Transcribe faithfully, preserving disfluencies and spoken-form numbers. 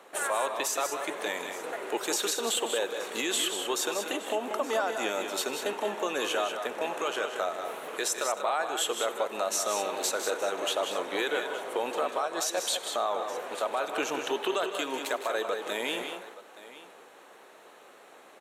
Falta e sabe o que tem. Porque se você não souber disso, você não tem como caminhar adiante, você não tem como planejar, não tem como projetar. Esse trabalho sob a coordenação do secretário Gustavo Nogueira foi um trabalho excepcional, um trabalho que juntou tudo aquilo que a Paraíba tem